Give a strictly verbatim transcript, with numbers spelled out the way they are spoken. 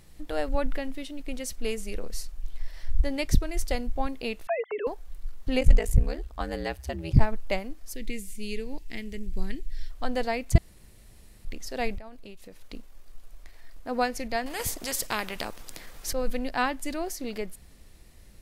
To avoid confusion, you can just place zeros. The next one is ten point eight five zero. Place a decimal. On the left side we have ten, so it is zero and then one. On the right side, so write down eight hundred fifty. Now once you've done this, just add it up. So when you add zeros, you will get